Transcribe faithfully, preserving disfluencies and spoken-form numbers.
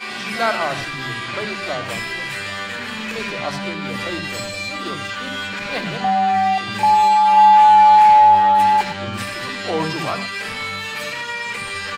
Kimler aşıklı? Kayıtlardan. Peki askeriye kayıtlarından görüyoruz ki Mehmet ordu var.